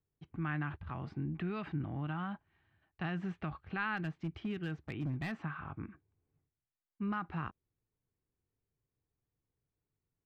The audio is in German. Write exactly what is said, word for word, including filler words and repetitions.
nicht mal nach draußen dürfen, oder? Da ist es doch klar, dass die Tiere es bei ihnen besser haben. Mappa.